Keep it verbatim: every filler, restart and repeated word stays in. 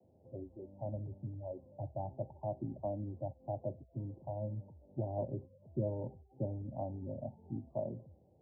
because you're kind of making like a backup copy on your desktop at the same time while it's still staying on your S D card.